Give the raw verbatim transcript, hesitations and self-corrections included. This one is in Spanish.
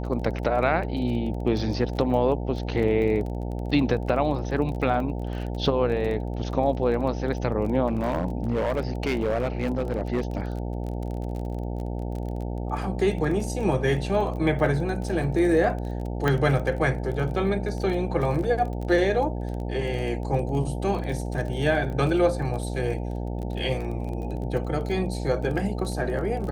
contactara y pues en cierto modo pues que intentáramos hacer un plan sobre pues cómo podríamos hacer esta reunión, ¿no? Y ahora sí que llevar las riendas de la fiesta. Ah, ok, buenísimo. De hecho, me parece una excelente idea. Pues bueno, te cuento, yo actualmente estoy en Colombia, pero eh, con gusto estaría. ¿Dónde lo hacemos? Eh, en, yo creo que en Ciudad de México estaría bien,